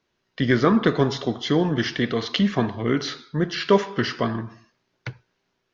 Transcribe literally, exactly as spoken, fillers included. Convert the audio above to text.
Die gesamte Konstruktion besteht aus Kiefernholz mit Stoffbespannung.